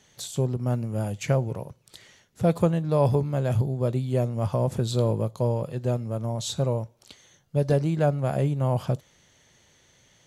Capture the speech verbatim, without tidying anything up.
ظلما و جورا فکن اللهم له ولیا و حافظا و قائدا و ناصرا و دلیلا و عینا